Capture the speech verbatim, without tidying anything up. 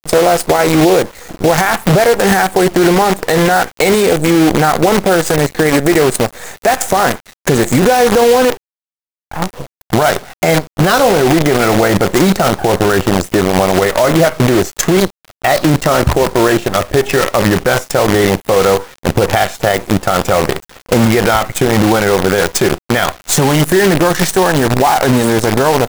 or less, why you would. We're half better than halfway through the month, and not any of you, not one person has created a video this month. That's fine, because if you guys don't want it, I'll put it. Right. And not only are we giving it away, but the Eton Corporation is giving one away. All you have to do is tweet at Eton Corporation a picture of your best tailgating photo and put hashtag Eton Tailgate. And you get an opportunity to win it over there too. Now, so when if you're in the grocery store and you're and there's a girl with a